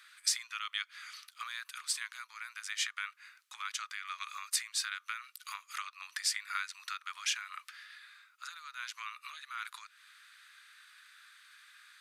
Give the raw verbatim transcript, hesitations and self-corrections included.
színdarabja, amelyet Rusnyák Gábor rendezésében Kovács Attila a címszerepben a Radnóti Színház mutat be vasárnap. Az előadásban Nagy Márkot,